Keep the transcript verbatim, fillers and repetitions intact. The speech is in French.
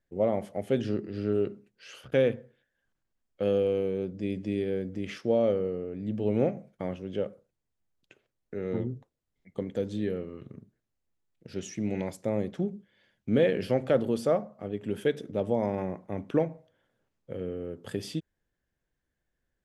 Voilà, en, en fait, je, je, je ferai euh, des, des, euh, des choix euh, librement. Enfin, je veux dire, euh, Oui. comme tu as dit, euh, je suis mon instinct et tout. Mais j'encadre ça avec le fait d'avoir un, un plan euh, précis